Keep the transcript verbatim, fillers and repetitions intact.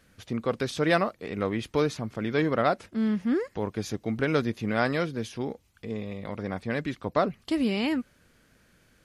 Agustín Cortés Soriano, el obispo de San Feliu de Llobregat, uh-huh. porque se cumplen los diecinueve años de su eh, ordenación episcopal. ¡Qué bien!